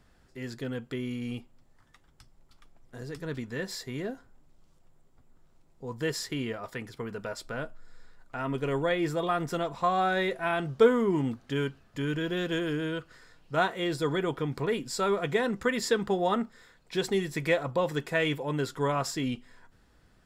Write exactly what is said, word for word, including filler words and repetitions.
is going to be... Is it going to be this here? Or this here, I think, is probably the best bet. And we're going to raise the lantern up high, and boom! Do, do, do, do, do. That is the riddle complete. So, again, pretty simple one. Just needed to get above the cave on this grassy